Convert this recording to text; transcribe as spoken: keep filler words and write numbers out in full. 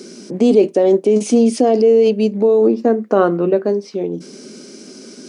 Directamente sí sale David Bowie cantando la canción.